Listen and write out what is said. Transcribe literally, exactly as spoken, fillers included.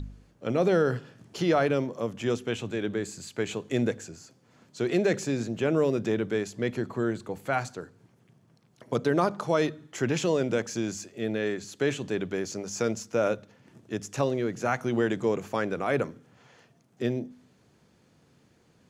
Another key item of geospatial database is spatial indexes. So indexes in general in the database make your queries go faster. But they're not quite traditional indexes in a spatial database in the sense that it's telling you exactly where to go to find an item. In